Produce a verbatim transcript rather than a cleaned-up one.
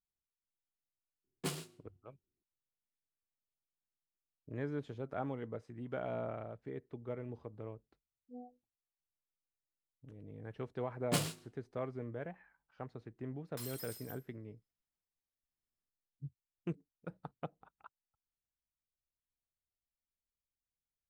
بالظبط. نزل شاشات اموليد، بس دي بقى فئة تجار المخدرات. يعني انا شفت واحدة في سيتي ستارز امبارح خمسة وستين بوصة ب مية وتلاتين الف جنيه.